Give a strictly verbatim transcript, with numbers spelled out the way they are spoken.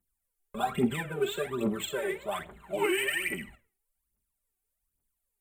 I can give them a signal that we're safe, like, wait.